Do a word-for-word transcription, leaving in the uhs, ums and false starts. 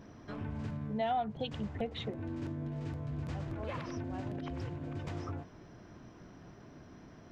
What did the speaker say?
Now I'm taking pictures. Of course. Why wouldn't you take pictures?